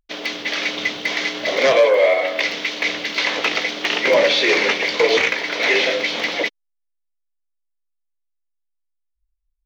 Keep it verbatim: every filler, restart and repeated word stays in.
Another, uh, you want to see if we can close conditions?